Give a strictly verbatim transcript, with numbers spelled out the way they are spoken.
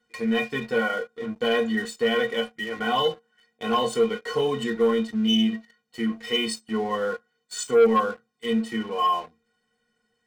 connected to embed your static F B M L, and also the code you're going to need to paste your store into um,